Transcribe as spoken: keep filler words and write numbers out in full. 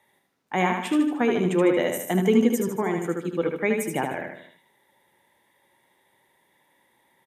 I actually quite enjoy this and think it's important for people to pray together.